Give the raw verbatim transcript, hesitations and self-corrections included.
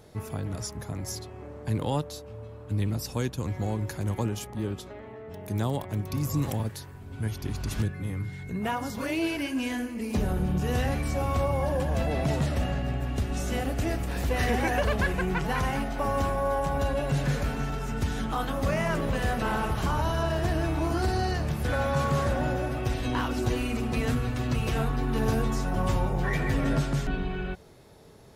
fallen lassen kannst. Ein Ort, an dem das Heute und Morgen keine Rolle spielt. Genau an diesen Ort möchte ich dich mitnehmen. And I was waiting in the undertow. Said a good family like balls. On a well where my heart would flow. I was waiting in the undertow.